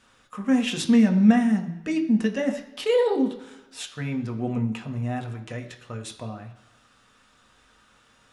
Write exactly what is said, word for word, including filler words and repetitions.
"Gracious me, a man, beaten to death, killed!" screamed a woman coming out of a gate close by.